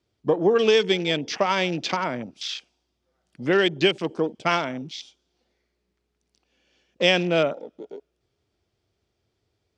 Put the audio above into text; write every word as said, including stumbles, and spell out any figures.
But we're living in trying times, very difficult times. And uh,